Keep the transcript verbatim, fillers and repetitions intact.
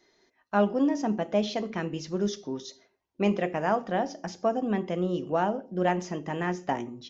Algunes en pateixen canvis bruscos, mentre que d'altres es poden mantenir igual durant centenars d'anys.